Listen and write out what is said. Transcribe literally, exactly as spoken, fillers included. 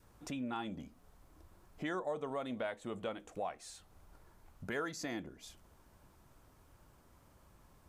nineteen ninety. Here are the running backs who have done it twice. Barry Sanders,